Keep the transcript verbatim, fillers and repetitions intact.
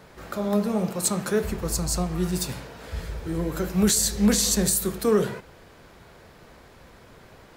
Командон, пацан крепкий, пацан, сам видите. У него как мышц, мышечная структура.